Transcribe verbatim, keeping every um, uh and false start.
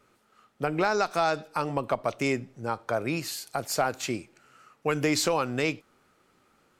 Naglalakad ang magkapatid na Charis at Sachi when they saw a naked